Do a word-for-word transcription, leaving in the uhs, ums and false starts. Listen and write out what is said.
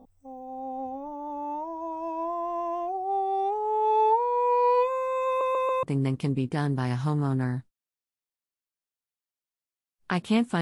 Than can be done by a homeowner. I can't find